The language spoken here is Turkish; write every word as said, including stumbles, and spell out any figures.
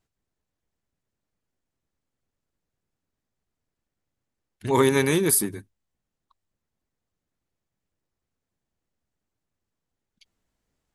O yine neyin nesiydi?